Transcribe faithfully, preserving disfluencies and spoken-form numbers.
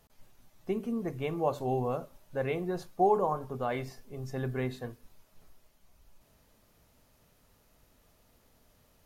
Thinking the game was over, the Rangers poured onto the ice in celebration.